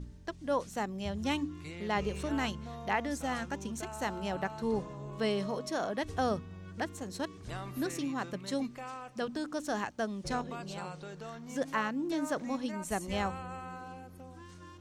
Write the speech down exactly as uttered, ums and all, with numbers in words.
tốc độ giảm nghèo nhanh là địa phương này đã đưa ra các chính sách giảm nghèo đặc thù về hỗ trợ đất ở, đất sản xuất, nước sinh hoạt tập trung, đầu tư cơ sở hạ tầng cho huyện nghèo, dự án nhân rộng mô hình giảm nghèo.